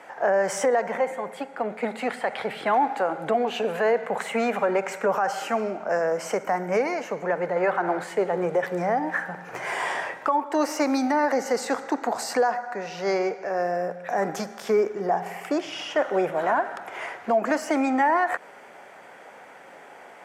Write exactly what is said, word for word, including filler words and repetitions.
Euh, c'est la Grèce antique comme culture sacrifiante dont je vais poursuivre l'exploration euh, cette année. Je vous l'avais d'ailleurs annoncé l'année dernière. Quant au séminaire, et c'est surtout pour cela que j'ai euh, indiqué la fiche, oui voilà, donc le séminaire